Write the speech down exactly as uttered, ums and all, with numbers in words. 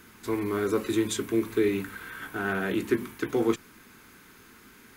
Są za tydzień trzy punkty i, i typ, typowo